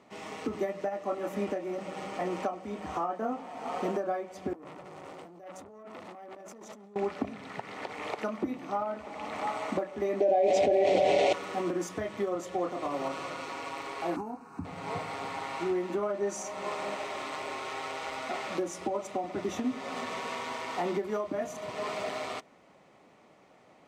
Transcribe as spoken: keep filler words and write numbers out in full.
to get back on your feet again and compete harder in the right spirit. And that's what my message to you would be. Compete hard, but play in the right spirit and respect your sport above all. I hope you enjoy this, this sports competition and give your best.